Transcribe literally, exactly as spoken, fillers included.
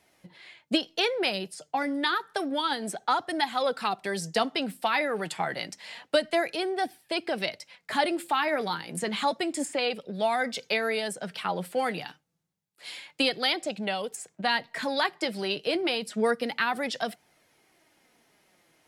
The inmates are not the ones up in the helicopters dumping fire retardant, but they're in the thick of it, cutting fire lines and helping to save large areas of California. The Atlantic notes that collectively, inmates work an average of